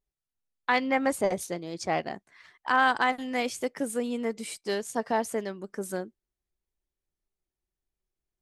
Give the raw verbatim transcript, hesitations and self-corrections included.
Anneme sesleniyor içeriden. Aa anne işte kızın yine düştü. Sakar senin bu kızın.